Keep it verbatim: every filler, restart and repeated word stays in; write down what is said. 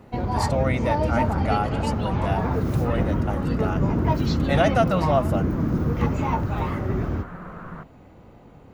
The story that time forgot, or something like that. The toy that time forgot. And I thought that was a lot of fun.